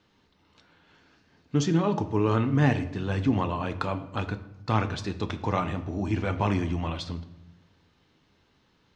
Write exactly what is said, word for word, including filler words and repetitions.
No siinä alkupuolellahan määritellään Jumala aika, aika tarkasti. Toki Koranihan puhuu hirveän paljon Jumalasta, mutta